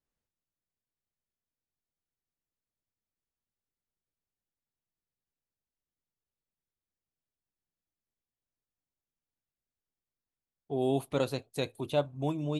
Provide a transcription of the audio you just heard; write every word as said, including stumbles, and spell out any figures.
Uf, pero se, se escucha muy, muy